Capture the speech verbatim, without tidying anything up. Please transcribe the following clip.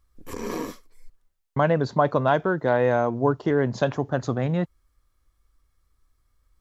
My name is Michael Nyberg. I uh, work here in central Pennsylvania.